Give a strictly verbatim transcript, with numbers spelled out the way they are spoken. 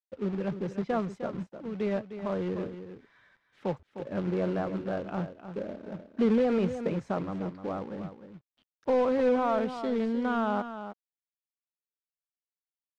underrättelsetjänsten. Och det har ju fått en del länder att uh, bli mer misstänksamma mot Huawei. Och hur har Kina